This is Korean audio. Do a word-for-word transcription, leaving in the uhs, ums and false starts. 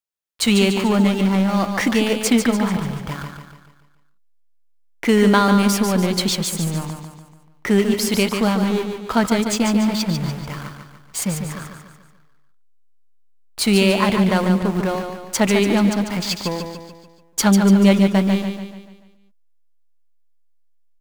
주의 구원을 인하여 크게 즐거워하리이다. 그 마음의 소원을 주셨으므로 그 입술의 구함을 거절치 아니하셨나이다. 셀라. 주의 아름다운 복으로 저를 영접하시고 정금 면류관을